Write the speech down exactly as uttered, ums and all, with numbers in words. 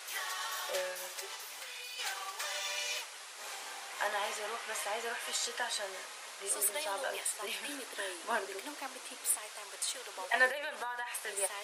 انا عايزه اروح بس عايزه اروح في الشتاء عشان بيقولوا صعب قوي برضه. انا دايما بقعد احسب يعني